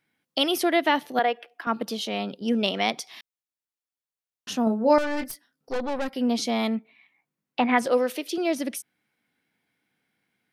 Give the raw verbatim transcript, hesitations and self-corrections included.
any sort of athletic competition, you name it, national awards, global recognition, and has over fifteen years of experience